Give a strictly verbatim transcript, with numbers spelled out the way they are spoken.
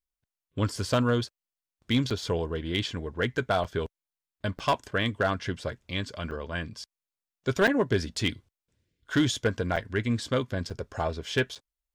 Once the sun rose, beams of solar radiation would rake the battlefield and pop Thran ground troops like ants under a lens. The Thran were busy too. Crews spent the night rigging smoke vents at the prows of ships,